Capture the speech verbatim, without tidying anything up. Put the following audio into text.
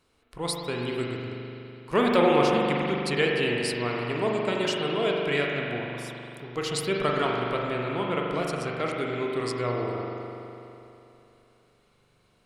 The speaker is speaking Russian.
просто невыгодно. Кроме того, мошенники будут терять деньги с вами. Немного, конечно, но это приятный бонус. В большинстве программ для подмены номера платят за каждую минуту разговора.